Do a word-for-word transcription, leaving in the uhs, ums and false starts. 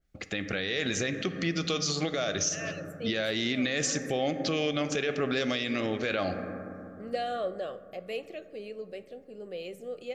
que tem para eles é entupido todos os lugares. É, e aí, nesse ponto, não teria problema aí no verão? Não, não. É bem tranquilo, bem tranquilo mesmo. E